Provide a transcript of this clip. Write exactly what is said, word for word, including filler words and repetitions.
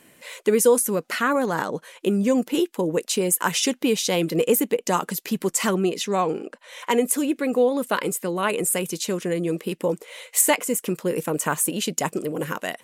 There is also a parallel in young people, which is I should be ashamed and it is a bit dark because people tell me it's wrong. And until you bring all of that into the light and say to children and young people, sex is completely fantastic, you should definitely want to have it.